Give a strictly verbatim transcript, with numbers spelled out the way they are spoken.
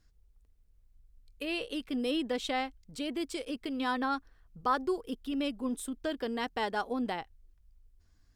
एह् इक नेही दशा ऐ जेह्‌दे च इक ञ्याणा बाद्धू इक्किमें गुणसूत्र कन्नै पैदा होंदा ऐ।